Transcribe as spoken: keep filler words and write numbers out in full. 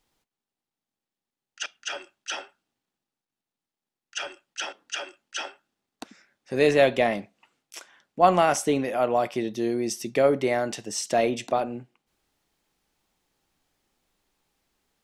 So there's our game. One last thing that I'd like you to do is to go down to the stage button